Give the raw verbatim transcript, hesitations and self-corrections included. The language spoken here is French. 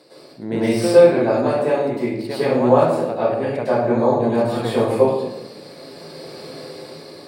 Mais seule la maternité thiernoise a véritablement une instruction forte.